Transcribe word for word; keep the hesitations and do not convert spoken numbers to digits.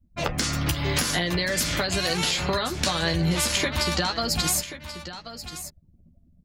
And there's President Trump on his trip to Davos. To trip to Davos. To